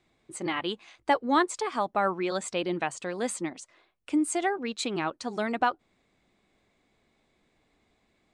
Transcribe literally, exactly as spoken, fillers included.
Cincinnati that wants to help our real estate investor listeners. Consider reaching out to learn about